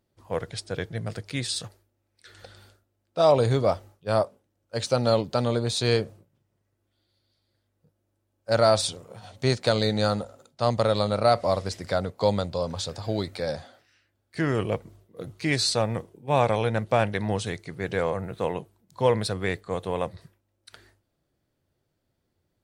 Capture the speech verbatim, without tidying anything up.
orkesteri nimeltä Kissa. Tää oli hyvä. Ja eikö tänne, tänne oli vissiin eräs pitkän linjan tamperelainen rap-artisti käynyt kommentoimassa, että huikee. Kyllä. Kissan vaarallinen bändin musiikkivideo on nyt ollut kolmisen viikkoa tuolla